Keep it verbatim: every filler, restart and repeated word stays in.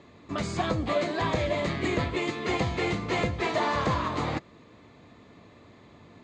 Pasando el aire.